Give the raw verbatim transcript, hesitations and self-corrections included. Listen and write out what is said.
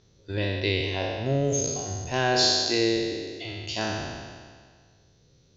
when they had moved on past it in camp.